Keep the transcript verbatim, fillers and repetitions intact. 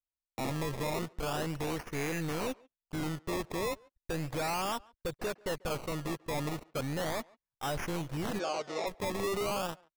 Amazon prime day sale में कीमतों को पंजाह पचहत्तर परसेंट भी प्रॉमिस करना, असें गी लाडला करी ओड़ेआ।